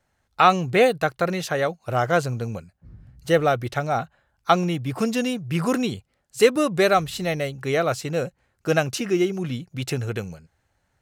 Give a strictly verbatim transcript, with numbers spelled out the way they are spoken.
आं बे डाक्टारनि सायाव रागा जोंदोंमोन जेब्ला बिथाङा आंनि बिखुनजोनि बिगुरनि जेबो बेराम सिनायनाय गैयालासेनो गोनांथि गैयै मुलि बिथोन होदोंमोन!